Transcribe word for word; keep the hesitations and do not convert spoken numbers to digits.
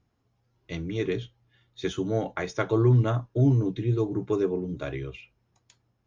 En Mieres se sumó a esta columna un nutrido grupo de voluntarios.